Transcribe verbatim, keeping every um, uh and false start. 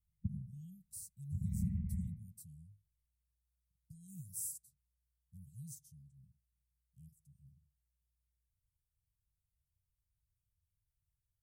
walks in his integrity, blessed are his children after him.